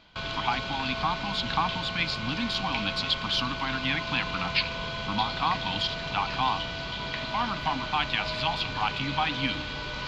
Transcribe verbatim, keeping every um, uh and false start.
For high-quality compost and compost-based living soil mixes for certified organic plant production. Vermont Compost dot com. The Farmer to Farmer podcast is also brought to you by you.